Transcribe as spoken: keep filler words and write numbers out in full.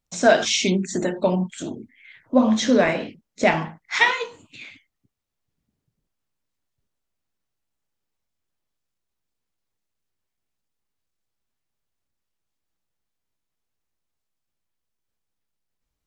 色裙子的公主望出来讲嗨。